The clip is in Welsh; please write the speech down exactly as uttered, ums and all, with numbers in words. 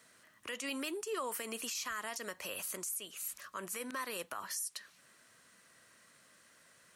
Rydw i'n mynd i ofyn iddi siarad am y peth yn syth, ond ddim ar e-bost.